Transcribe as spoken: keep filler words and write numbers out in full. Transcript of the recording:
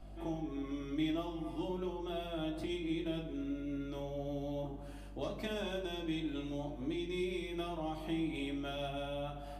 من الظلمات إلى النور وكان بالمؤمنين رحيما.